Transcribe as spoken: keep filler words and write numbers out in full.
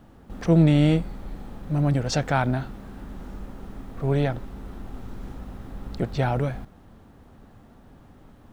พรุ่งนี้มันมาหยุดราชการนะรู้หรือยังหยุดยาวด้วย